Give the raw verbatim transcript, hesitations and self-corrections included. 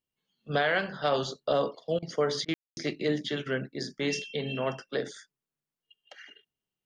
Marang House, a home for seriously ill children, is based in Northcliffe.